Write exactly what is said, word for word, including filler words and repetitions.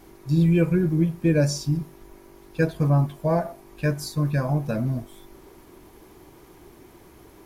dix-huit rue Louis Pélassy, quatre-vingt-trois, quatre cent quarante à Mons